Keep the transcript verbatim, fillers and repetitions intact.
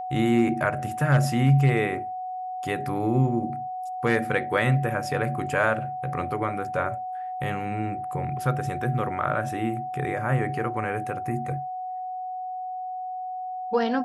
Y artistas así que, que tú pues frecuentes así al escuchar, de pronto cuando estás en un, con- o sea, te sientes normal así, que digas, ay, yo quiero poner este artista. Bueno,